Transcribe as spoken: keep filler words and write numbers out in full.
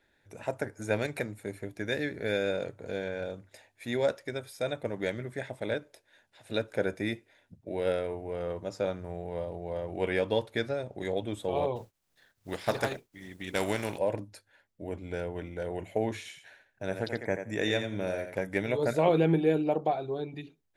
حتى زمان كان في في ابتدائي، آه، آه، في وقت كده في السنة كانوا بيعملوا فيه حفلات، حفلات كاراتيه و- ومثلا و- و- ورياضات كده، ويقعدوا يصوروا، اه دي وحتى كانوا حقيقة. بي- بيلونوا الأرض وال وال والحوش. أنا فاكر كانت دي أيام آه، كانت جميلة، وكان ويوزعوا أقلام اللي هي الاربع الوان دي.